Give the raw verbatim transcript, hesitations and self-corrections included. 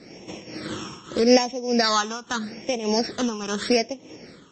En la segunda balota tenemos el número siete,